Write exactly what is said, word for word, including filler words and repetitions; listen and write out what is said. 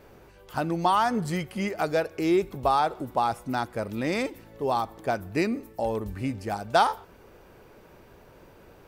हनुमान जी की अगर एक बार उपासना कर लें तो आपका दिन और भी ज्यादा